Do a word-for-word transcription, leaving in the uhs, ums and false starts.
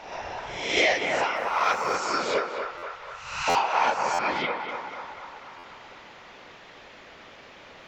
现在二十四岁，到二十四岁。